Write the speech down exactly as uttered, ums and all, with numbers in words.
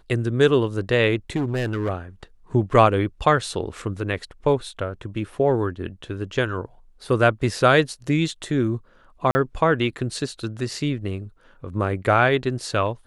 In the middle of the day, two men arrived, who brought a parcel from the next posta to be forwarded to the general, so that besides these two, our party consisted this evening of my guide and self,